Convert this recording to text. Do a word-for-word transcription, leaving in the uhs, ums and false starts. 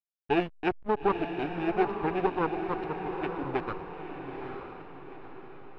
এই প্রশ্ন করে এই নিয়োগের শ্রেণীগত অবস্থান সম্পর্কে উল্লেখ আছে।